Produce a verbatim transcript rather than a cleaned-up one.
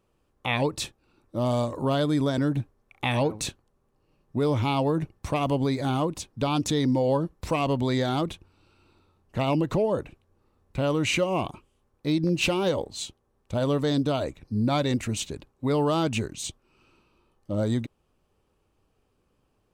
out. Uh, Riley Leonard, out. Will Howard, probably out. Dante Moore, probably out. Kyle McCord, Tyler Shaw, Aiden Childs, Tyler Van Dyke, not interested. Will Rogers. Uh, you